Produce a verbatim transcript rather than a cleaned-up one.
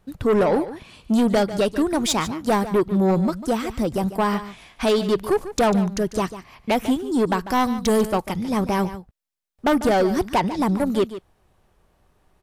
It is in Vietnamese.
thua lỗ. Nhiều đợt giải cứu nông sản do được mùa mất giá thời gian qua, hay điệp khúc trồng rồi chặt đã khiến nhiều bà con rơi vào cảnh lao đao. Bao giờ hết cảnh làm nông nghiệp?